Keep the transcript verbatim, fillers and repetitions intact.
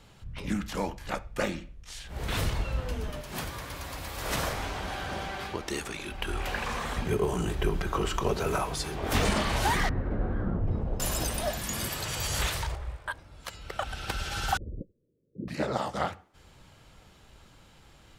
You took the bait. Whatever you do, you only do because God allows it. Do you allow that?